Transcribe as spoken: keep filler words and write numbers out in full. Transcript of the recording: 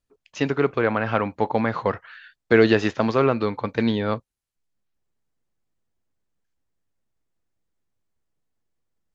siento que lo podría manejar un poco mejor, pero ya si estamos hablando de un contenido,